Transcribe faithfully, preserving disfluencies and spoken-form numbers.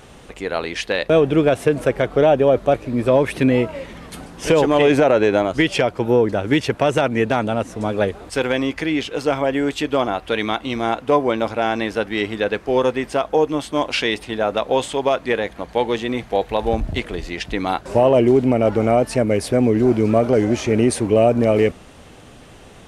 parkiralište. Evo druga sedmica kako radi ovaj parking za opštine. Sve će malo i zarade danas. Biće ako Bog da, biće pazarni dan danas u Maglaji. Crveni križ, zahvaljujući donatorima, ima dovoljno hrane za dvije hiljade porodica, odnosno šest hiljada osoba direktno pogođenih poplavom i klizištima. Hvala ljudima na donacijama i svemu, ljudi u Maglaju više nisu gladni, ali je